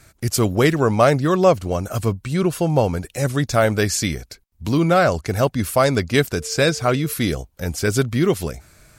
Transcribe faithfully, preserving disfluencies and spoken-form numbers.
It's a way to remind your loved one of a beautiful moment every time they see it. Blue Nile can help you find the gift that says how you feel and says it beautifully.